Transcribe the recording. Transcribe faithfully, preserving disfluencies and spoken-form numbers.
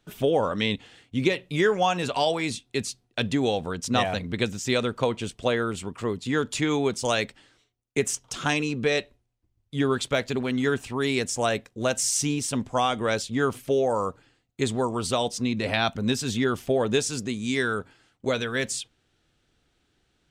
four. I mean, you get year one is always it's a do-over. It's nothing yeah. because it's the other coaches, players, recruits. Year two, it's like it's tiny bit you're expected to win. Year three, it's like let's see some progress. Year four is where results need to happen. This is year four. This is the year, whether it's